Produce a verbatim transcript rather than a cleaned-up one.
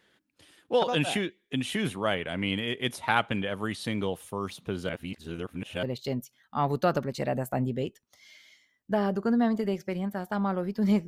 Well, and Shu and Shu's right. I mean, it, it's happened every single first possession. Adolescenți au avut toată plăcerea de a sta în debate. Dar, aducându-mi aminte de experiența asta, m-a lovit un